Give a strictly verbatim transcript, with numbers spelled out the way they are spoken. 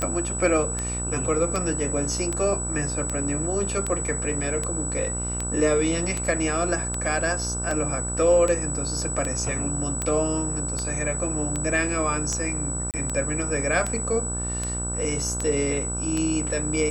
mucho, pero me acuerdo cuando llegó el cinco me sorprendió mucho porque primero como que le habían escaneado las caras a los actores, entonces se parecían un montón, entonces era como un gran avance en, en términos de gráfico, este, y también